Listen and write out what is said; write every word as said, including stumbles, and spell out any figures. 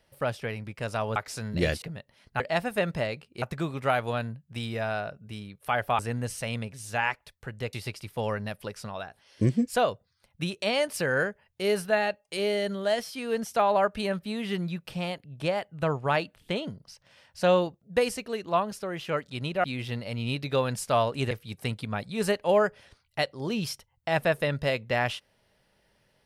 frustrating because I was boxing yeah. H commit. Now F F mpeg, not the Google Drive one, the uh, the Firefox is in the same exact Predict two sixty-four and Netflix and all that. Mm-hmm. So the answer is that unless you install R P M Fusion, you can't get the right things. So basically, long story short, you need R P M Fusion and you need to go install either if you think you might use it or at least F F mpeg dash